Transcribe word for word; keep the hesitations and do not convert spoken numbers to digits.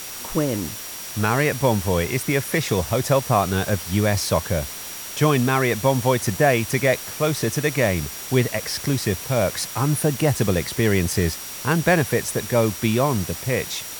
Quinn. Marriott Bonvoy is the official hotel partner of U S Soccer. Join Marriott Bonvoy today to get closer to the game with exclusive perks, unforgettable experiences, and benefits that go beyond the pitch.